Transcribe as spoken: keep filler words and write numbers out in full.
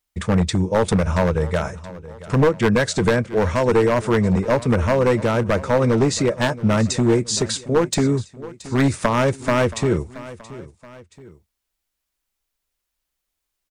twenty-two Ultimate Holiday Guide. Promote your next event or holiday offering in the Ultimate Holiday Guide by calling Alicia at nine two eight, six four two, three five five two.